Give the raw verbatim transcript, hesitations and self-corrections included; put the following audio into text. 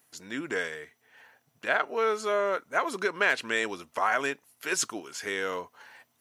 New Day. That was uh that was a good match, man. It was violent, physical as hell.